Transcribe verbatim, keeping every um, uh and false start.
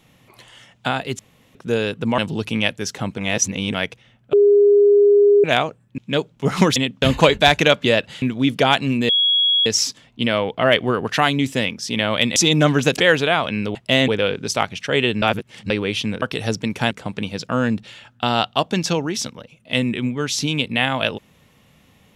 Uh, it's the the market of looking at this company as an, you know, like, oh, it out. Nope, we're, we're in it. Don't quite back it up yet. And we've gotten this, this, you know, all right, we're we're trying new things, you know, and seeing numbers that bears it out, and the, and the way the, the stock is traded and the valuation that the market has been kind of company has earned uh, up until recently, and, and we're seeing it now at